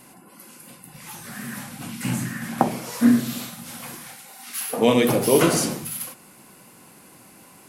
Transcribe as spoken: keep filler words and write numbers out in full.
Boa noite a todos.